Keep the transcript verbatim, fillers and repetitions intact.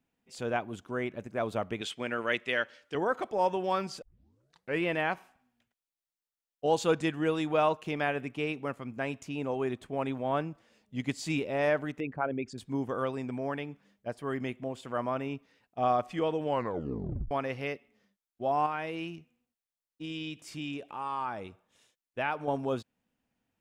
So that was great. I think that was our biggest winner right there. There were a couple other ones. A N F also did really well, came out of the gate, went from nineteen all the way to twenty-one. You could see everything kind of makes us move early in the morning. That's where we make most of our money. Uh, a few other ones I want to hit. Y E T I. That one was